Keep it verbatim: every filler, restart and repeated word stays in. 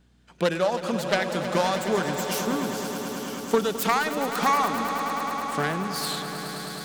But it all comes back to God's word. It's truth. For the time will come, friends,